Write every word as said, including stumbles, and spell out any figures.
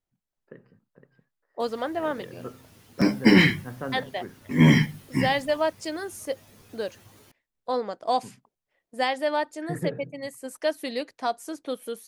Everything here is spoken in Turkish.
Peki, peki. O zaman devam ee, ediyorum. Ben de. Ha, sen ben de. Zerzevatçının se- dur. Olmadı. Of. Zerzevatçının sepetini sıska sülük, tatsız tuzsuz